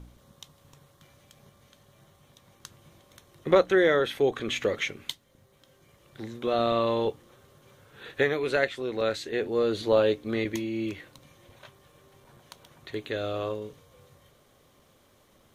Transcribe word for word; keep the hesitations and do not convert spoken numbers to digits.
About three hours full construction. About, and it was actually less. It was like maybe take out